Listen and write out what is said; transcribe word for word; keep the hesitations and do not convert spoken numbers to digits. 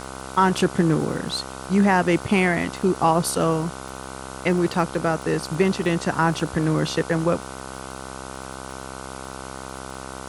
entrepreneurs. You have a parent who also, and we talked about this, ventured into entrepreneurship. And what